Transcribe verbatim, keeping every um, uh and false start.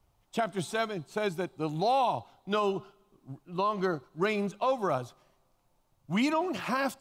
Chapter seven says that the law no longer reigns over us. We don't have